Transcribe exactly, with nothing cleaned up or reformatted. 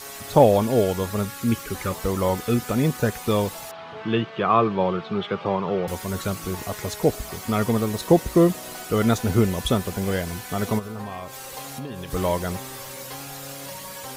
ta en order från ett microcap-bolag utan intäkter lika allvarligt som du ska ta en order från exempelvis Atlas Copco. När det kommer till Atlas Copco, då är det nästan hundra procent att den går igenom. När det kommer till de här minibolagen,